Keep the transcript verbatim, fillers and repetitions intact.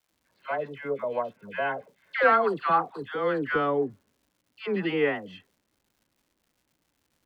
So I just do it by watching the back. Yeah, I always, always go into the edge.